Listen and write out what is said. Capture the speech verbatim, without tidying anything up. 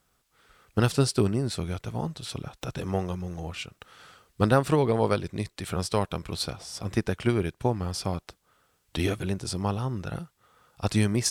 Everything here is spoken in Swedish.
Men efter en stund insåg jag att det var inte så lätt, att det är många, många år sedan. Men den frågan var väldigt nyttig för han startade en process. Han tittade klurigt på mig och sa att du gör väl inte som alla andra? Att du gör misstag